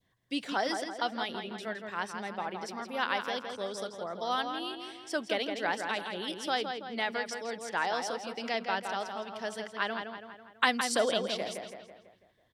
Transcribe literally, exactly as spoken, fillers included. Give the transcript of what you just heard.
Because, because of my eating disorder past and my body dysmorphia, I feel like clothes look horrible on me. So getting, getting dressed, dressed, I hate. So I, I never explored style. style. So if you think I have bad style, it's probably because like I don't. I'm, I'm so, so anxious. anxious.